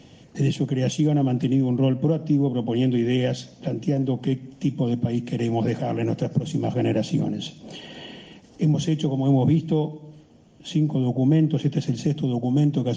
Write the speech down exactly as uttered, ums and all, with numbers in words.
Desde su creación ha mantenido un rol proactivo, proponiendo ideas, planteando qué tipo de país queremos dejarle a nuestras próximas generaciones. Hemos hecho, como hemos visto, cinco documentos, este es el sexto documento que